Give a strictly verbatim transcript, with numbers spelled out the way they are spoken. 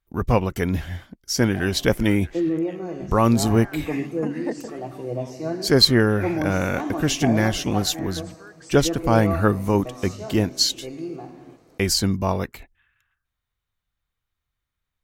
Republican Senator Stephanie Brunswick says here uh, a Christian nationalist was justifying her vote against a symbolic